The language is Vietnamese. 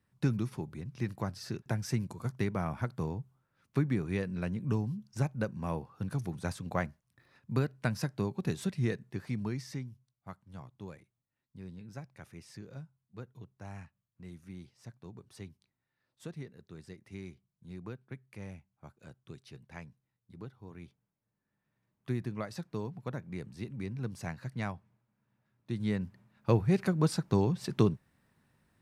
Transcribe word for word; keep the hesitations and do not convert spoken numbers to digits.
tương đối phổ biến liên quan đến sự tăng sinh của các tế bào hắc tố, với biểu hiện là những đốm rát đậm màu hơn các vùng da xung quanh. Bớt tăng sắc tố có thể xuất hiện từ khi mới sinh hoặc nhỏ tuổi, như những rát cà phê sữa, bớt ota, navy sắc tố bẩm sinh, xuất hiện ở tuổi dậy thì như bớt Ricke hoặc ở tuổi trưởng thành như bớt Hori. Tùy từng loại sắc tố mà có đặc điểm diễn biến lâm sàng khác nhau. Tuy nhiên, hầu hết các bớt sắc tố sẽ tồn